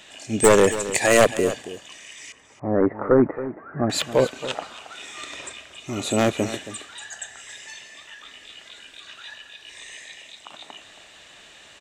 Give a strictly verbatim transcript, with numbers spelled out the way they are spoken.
Better K up here. Oh, these creeks. Nice spot. Nice and open.